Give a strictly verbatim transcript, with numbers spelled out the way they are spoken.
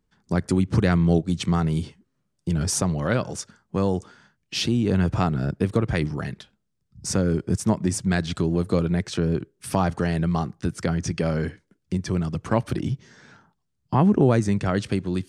Like, do we put our mortgage money, you know, somewhere else? Well, she and her partner, they've got to pay rent. So it's not this magical, we've got an extra five grand a month that's going to go into another property. I would always encourage people, if